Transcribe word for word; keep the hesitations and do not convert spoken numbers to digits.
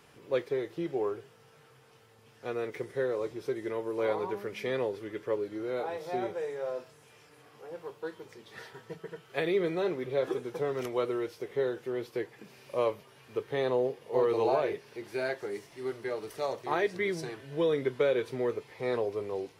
like take a keyboard and then compare it. Like you said, you can overlay um, on the different channels. We could probably do that. I and have see. a, uh, I have a frequency generator. And even then, we'd have to determine whether it's the characteristic of the panel or, or the, the light. light. Exactly. You wouldn't be able to tell if you I'd be the same. willing to bet it's more the panel than the